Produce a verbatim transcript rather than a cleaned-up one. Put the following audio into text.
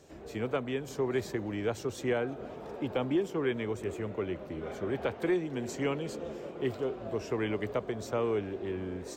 sino también sobre seguridad social y también sobre negociación colectiva. Sobre estas tres dimensiones es lo, sobre lo que está pensado el, el